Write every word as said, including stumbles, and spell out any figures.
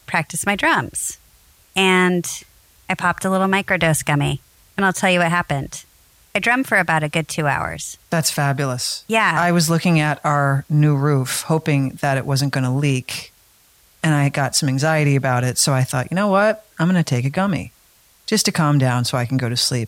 practice my drums. And I popped a little microdose gummy. And I'll tell you what happened. I drummed for about a good two hours. That's fabulous. Yeah. I was looking at our new roof, hoping that it wasn't going to leak. And I got some anxiety about it. So I thought, you know what? I'm going to take a gummy just to calm down so I can go to sleep.